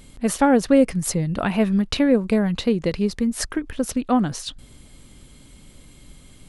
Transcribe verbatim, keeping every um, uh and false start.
As far as we're concerned, I have a material guarantee that he has been scrupulously honest.